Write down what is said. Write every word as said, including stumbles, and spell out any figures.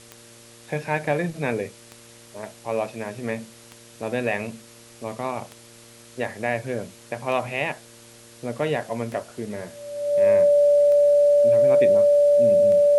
คล้ายๆการเล่นพนันเลยนะพอเราชนะใช่ไหมเราได้แรงค์เราก็อยากได้เพิ่มแต่พอเราแพ้เราก็อยากเอามันกลับคืนมาอ่ามันทำให้เราติดเนาะอืมอืม